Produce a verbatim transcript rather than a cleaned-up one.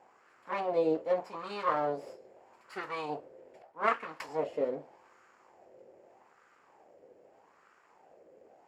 bring the Intineros to the working position.